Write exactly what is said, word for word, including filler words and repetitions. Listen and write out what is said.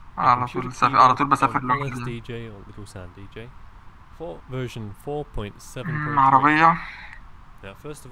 على طول بسافر على طول بسافر لك دي جي او Little Sound دي جي for version four point seven point two. عربية. Now first of